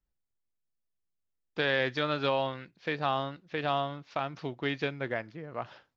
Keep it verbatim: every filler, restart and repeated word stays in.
对，就那种非常非常返璞归真的感觉吧。